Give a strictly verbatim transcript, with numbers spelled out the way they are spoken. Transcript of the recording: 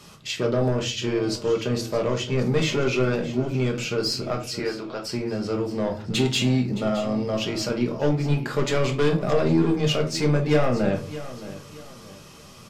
Świadomość społeczeństwa rośnie. Myślę, że głównie przez akcje edukacyjne zarówno dzieci na naszej sali Ognik chociażby, ale i również akcje medialne.